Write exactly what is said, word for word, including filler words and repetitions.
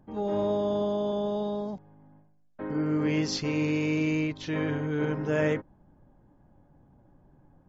Who is he to whom they